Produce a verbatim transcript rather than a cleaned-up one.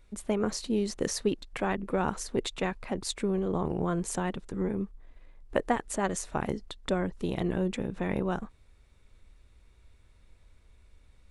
They must use the sweet dried grass which Jack had strewn along one side of the room, but that satisfied Dorothy and Audra very well.